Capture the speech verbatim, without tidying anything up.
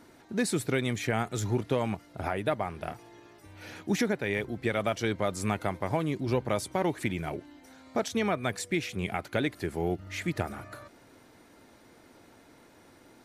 dy sustreniem się z hurtom Hajda Banda. Usiucheteje u pieradaczy pod znakam pachoni už opraz paru chwilinał. Pacz nie ma jednak z pieśni ad kolektywu Świtanak.